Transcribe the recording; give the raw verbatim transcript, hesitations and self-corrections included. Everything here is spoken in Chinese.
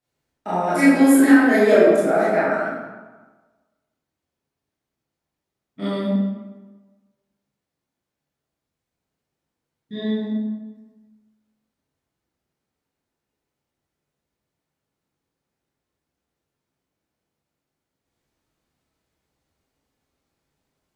哦，这个公司他们的业务主要是干嘛的？嗯嗯